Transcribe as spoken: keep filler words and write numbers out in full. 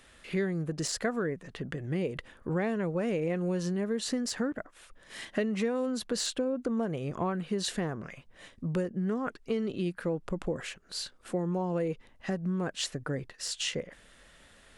hearing the discovery that had been made, ran away and was never since heard of, and Jones bestowed the money on his family, but not in equal proportions, for Molly had much the greatest share.